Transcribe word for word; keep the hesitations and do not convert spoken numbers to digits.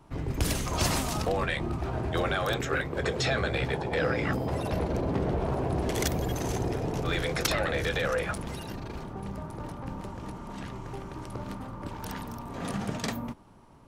Warning. You are now entering the contaminated area. Leaving contaminated area.